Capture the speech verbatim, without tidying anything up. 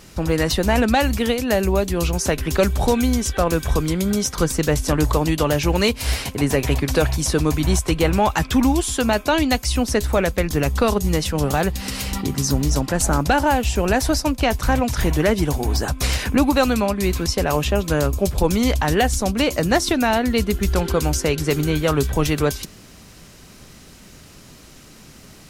L'Assemblée nationale, malgré la loi d'urgence agricole promise par le Premier ministre Sébastien Lecornu dans la journée. Et les agriculteurs qui se mobilisent également à Toulouse ce matin. Une action cette fois à l'appel de la coordination rurale. Ils ont mis en place un barrage sur l'A soixante-quatre à l'entrée de la Ville Rose. Le gouvernement, lui, est aussi à la recherche d'un compromis à l'Assemblée nationale. Les députés ont commencé à examiner hier le projet de loi de finances